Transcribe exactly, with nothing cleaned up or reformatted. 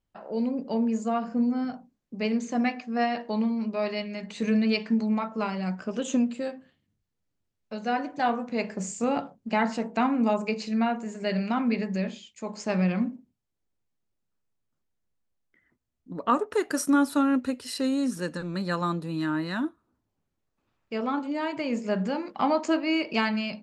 Onun o mizahını benimsemek ve onun böyle hani türünü yakın bulmakla alakalı. Çünkü özellikle Avrupa Yakası gerçekten vazgeçilmez dizilerimden biridir. Çok severim. Avrupa Yakası'ndan sonra peki şeyi izledin mi? Yalan Dünya'ya. Yalan Dünya'yı da izledim ama tabii yani